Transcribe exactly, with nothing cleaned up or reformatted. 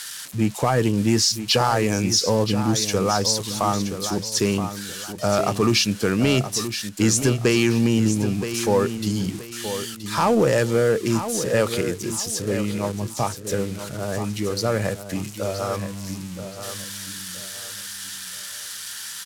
be quieting these giants of industrialized farming to obtain uh, a pollution permit is the bare minimum for the E U. However, it's okay. It's, it's a very normal pattern. Uh, N G Os are happy. Um,